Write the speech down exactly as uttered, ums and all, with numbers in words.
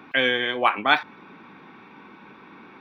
เออหวานปะ